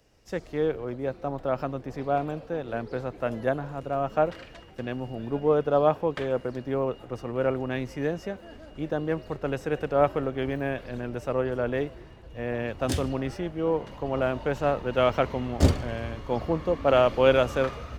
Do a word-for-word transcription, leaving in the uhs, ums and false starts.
Es que hoy día estamos trabajando anticipadamente, las empresas están llanas a trabajar, tenemos un grupo de trabajo que ha permitido resolver algunas incidencias y también fortalecer este trabajo en lo que viene en el desarrollo de la ley, eh, tanto el municipio como las empresas de trabajar como eh, conjunto para poder hacer